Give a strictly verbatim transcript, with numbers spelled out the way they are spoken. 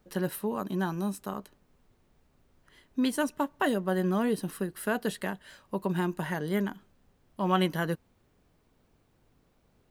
telefon i en annan stad. Misans pappa jobbade i Norge som sjuksköterska och kom hem på helgerna. Om han inte hade